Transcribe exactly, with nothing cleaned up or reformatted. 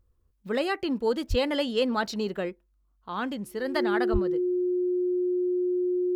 விளையாட்டின் போது சேனலை ஏன் மாற்றினீர்கள்? ஆண்டின் சிறந்த நாடகம் அது!